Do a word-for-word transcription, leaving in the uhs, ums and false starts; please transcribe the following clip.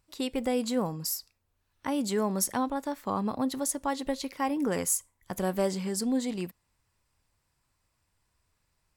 Keep da Idiomus. A Idiomus é uma plataforma onde você pode praticar inglês, através de resumos de livros